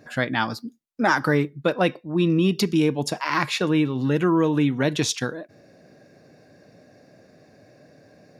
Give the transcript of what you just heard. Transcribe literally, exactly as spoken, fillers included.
right now is not great, but like we need to be able to actually literally register it.